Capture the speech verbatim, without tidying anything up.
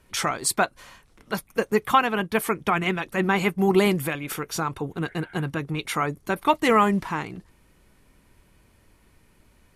Waitrose, but they're kind of in a different dynamic. They may have more land value, for example, in a, in, in a big metro. They've got their own pain.